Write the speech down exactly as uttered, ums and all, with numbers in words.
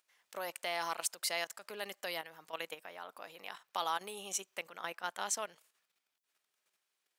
projekteja ja harrastuksia, jotka kyllä nyt on jäänyt ihan politiikan jalkoihin ja palaan niihin sitten, kun aikaa taas on.